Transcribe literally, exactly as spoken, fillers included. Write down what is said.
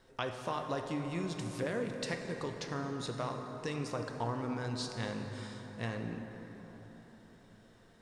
I thought, like, you used very technical terms about things like armaments and and